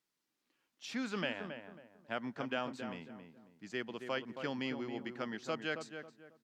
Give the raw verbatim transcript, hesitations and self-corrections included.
Choose a man, have him come down to me. If he's able to fight and kill me, we will become your subjects.